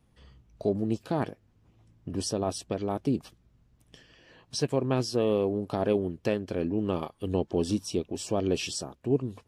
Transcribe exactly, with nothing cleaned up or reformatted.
Comunicare, dusă la superlativ. Se formează un careu înte între Luna în opoziție cu Soarele și Saturn,